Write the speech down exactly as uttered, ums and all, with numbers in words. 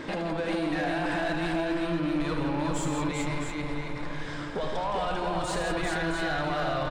بين أحد من رسله وقالوا سمعنا